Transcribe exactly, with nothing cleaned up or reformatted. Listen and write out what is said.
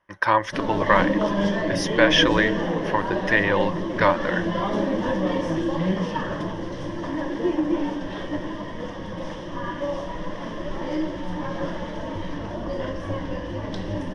Uncomfortable ride, especially for the tail gunner.